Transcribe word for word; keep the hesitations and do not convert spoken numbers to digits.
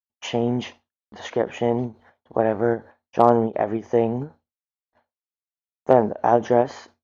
change description, whatever, John Me Everything. Then the address